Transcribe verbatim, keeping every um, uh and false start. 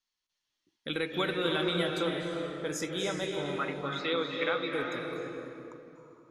El recuerdo de la Niña Chole perseguíame como mariposeo ingrávido y terco.